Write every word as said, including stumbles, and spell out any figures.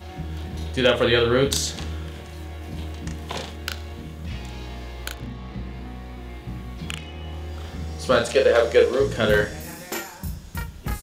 Do that for the other roots. That's why it's good to have a good root cutter.